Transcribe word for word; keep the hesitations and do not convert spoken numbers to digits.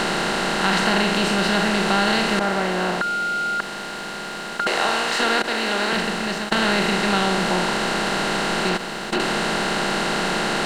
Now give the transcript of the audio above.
Ah, está riquísimo, se lo hace mi padre, qué barbaridad. Aún se lo voy a pedir, lo voy a ver este fin de semana, le voy a decir que me haga un poco.